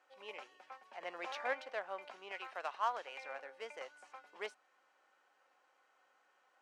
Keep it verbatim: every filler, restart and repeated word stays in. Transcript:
community and then return to their home community for the holidays or other visits risk